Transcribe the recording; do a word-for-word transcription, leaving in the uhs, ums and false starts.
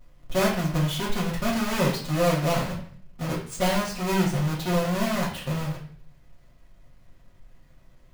Jack has been shooting twenty years to your one, and it stands to reason that you are no match for him.